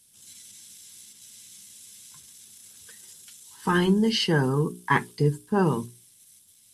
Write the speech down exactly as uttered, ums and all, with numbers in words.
Find the show ActivePerl